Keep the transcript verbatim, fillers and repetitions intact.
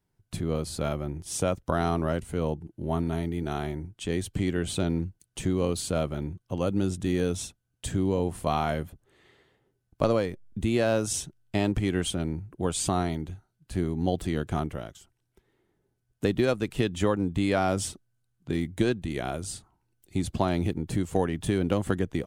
two oh seven. Seth Brown, right field, one ninety-nine. Jace Peterson, two oh seven. Aledmys Diaz, two oh five. By the way, Diaz and Peterson were signed to multi-year contracts. They do have the kid Jordan Diaz, the good Diaz. He's playing, hitting two forty-two. And don't forget the